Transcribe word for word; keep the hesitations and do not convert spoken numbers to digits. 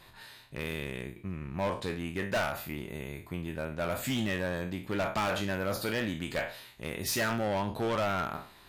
eh, morte di Gheddafi, e quindi da, dalla fine di quella pagina della storia libica eh, siamo ancora